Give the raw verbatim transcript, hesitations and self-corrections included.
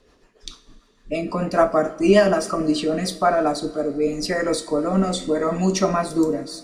En contrapartida, las condiciones para la supervivencia de los colonos fueron mucho más duras.